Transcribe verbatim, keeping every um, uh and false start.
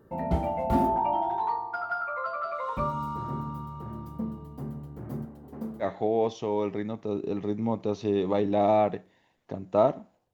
Cajoso, el ritmo te, el ritmo te hace bailar, cantar.